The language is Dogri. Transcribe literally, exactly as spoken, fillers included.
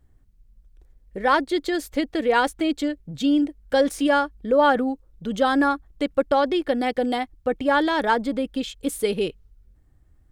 राज्य च स्थित रियासतें च जींद, कलसिया, लोहारू, दुजाना ते पटौदी कन्नै कन्नै पटियाला राज्य दे किश हिस्से हे।